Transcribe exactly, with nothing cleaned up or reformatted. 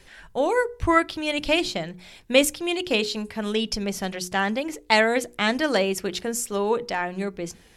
Or poor communication. Miscommunication can lead to misunderstandings, errors, and delays which can slow down your business.